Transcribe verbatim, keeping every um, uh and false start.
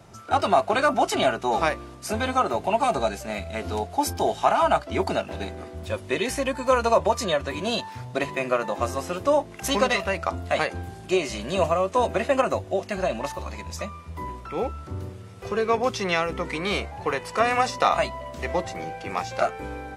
あとまあこれが墓地にあると、はい、スンベルガルドこのカードがですね、えー、とコストを払わなくてよくなるので、じゃあベルセルクガルドが墓地にある時にブレフペンガルドを発動すると追加で、はいはい、ゲージにを払うとブレフペンガルドを手札に戻すことができるんですね。とこれが墓地にある時にこれ使いました、はい、で墓地に行きました。